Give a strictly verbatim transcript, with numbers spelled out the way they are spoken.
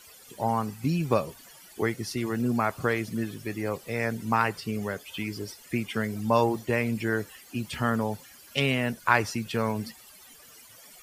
on Vevo, where you can see Renew My Praise music video and my team reps Jesus, featuring Mo, Danger, Eternal, and Icy Jones.